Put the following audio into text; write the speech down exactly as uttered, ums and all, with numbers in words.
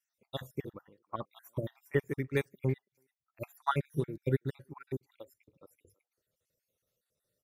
S के बारे में आप एस से रिप्लेस करेंगे, एस वाई को रिप्लेस करेंगे एस के प्लस के साथ।